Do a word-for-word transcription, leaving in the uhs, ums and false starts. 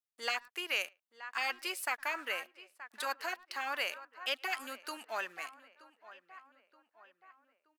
ᱞᱟᱹᱠᱛᱤ ᱨᱮ ᱟᱨᱡᱤ ᱥᱟᱠᱟᱢ ᱨᱮ ᱡᱚᱛᱷᱟᱛ ᱴᱷᱟᱶ ᱨᱮ ᱮᱴᱟᱜ ᱧᱩᱛᱩᱢ ᱚᱞ ᱢᱮ।